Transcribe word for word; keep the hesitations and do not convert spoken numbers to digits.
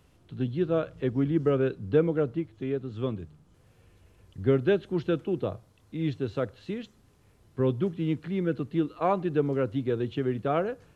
të të gjitha ekuilibrave demokratik të jetës vendit. Gërdec kushtetuta ishte saktësisht produkt i një klime të tillë antidemokratike dhe qeveritare